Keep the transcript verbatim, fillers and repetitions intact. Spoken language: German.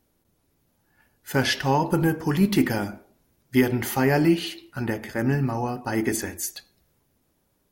Verstorbene Politiker werden feierlich an der Kremlmauer beigesetzt.